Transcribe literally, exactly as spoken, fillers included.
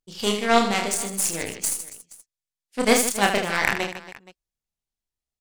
Behavioral Medicine Series. For this webinar, I'm